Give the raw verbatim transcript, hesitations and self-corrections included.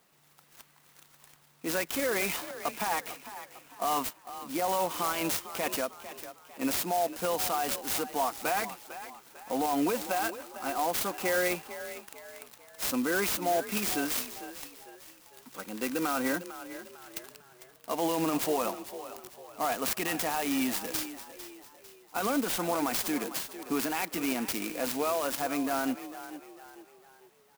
is I carry a pack of yellow Heinz ketchup in a small pill-sized Ziploc bag. Along with that, I also carry some very small pieces, if I can dig them out here, of aluminum foil. Alright, let's get into how you use this. I learned this from one of my students, who is an active E M T, as well as having done